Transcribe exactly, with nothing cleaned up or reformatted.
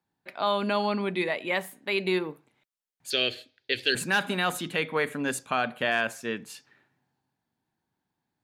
Oh, no one would do that. Yes, they do. So if, if there's nothing else you take away from this podcast, it's